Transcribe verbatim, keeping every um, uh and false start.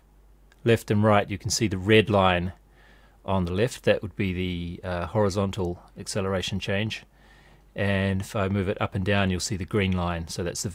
left and right, you can see the red line on the left. That would be the uh, horizontal acceleration change, and if I move it up and down, you'll see the green line, so that's the